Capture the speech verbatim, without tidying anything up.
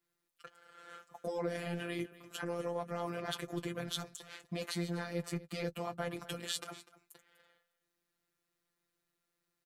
Oleeni, sanoi rouva Brown ja laski kutimensa. Miksi sinä etsit tietoa Paddingtonista?